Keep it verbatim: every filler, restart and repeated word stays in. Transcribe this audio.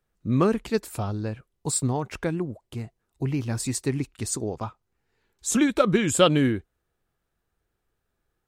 Mörkret faller och snart ska Loke och lilla syster Lycke sova. Sluta busa nu!